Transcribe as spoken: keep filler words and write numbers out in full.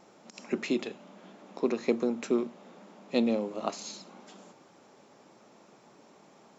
repeated could happen to any of us.